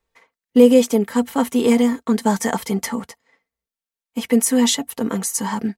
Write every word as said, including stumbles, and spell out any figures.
lege ich den Kopf auf die Erde und warte auf den Tod. Ich bin zu erschöpft, um Angst zu haben.